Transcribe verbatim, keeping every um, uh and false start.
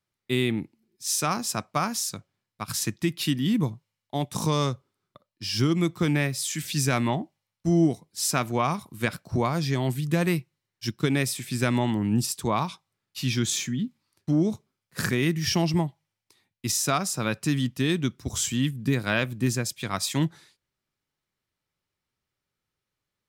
Et ça, ça passe par cet équilibre entre je me connais suffisamment pour savoir vers quoi j'ai envie d'aller. Je connais suffisamment mon histoire, qui je suis, pour créer du changement. Et ça, ça va t'éviter de poursuivre des rêves, des aspirations